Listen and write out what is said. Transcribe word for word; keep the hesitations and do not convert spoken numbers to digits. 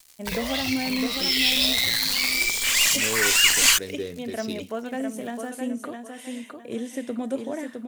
En dos horas nueve minutos. No, es sorprendente. Mientras sí. mi esposo casi se lanza a cinco, él se tomó dos horas.